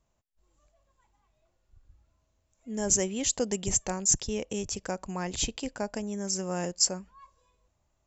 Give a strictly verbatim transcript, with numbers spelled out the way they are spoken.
назови что дагестанские эти как мальчики как они называются